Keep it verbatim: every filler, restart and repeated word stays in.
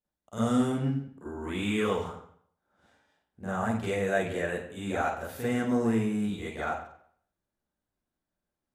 Unreal. No, I get it, I get it. You got the family, you got